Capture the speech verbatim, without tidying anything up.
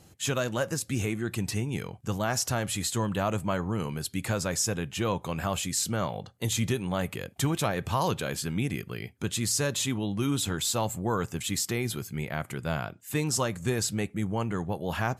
Should I let this behavior continue? The last time she stormed out of my room is because I said a joke on how she smelled, and she didn't like it, to which I apologized immediately, but she said she will lose her self-worth if she stays with me after that. Things like this make me wonder what will happen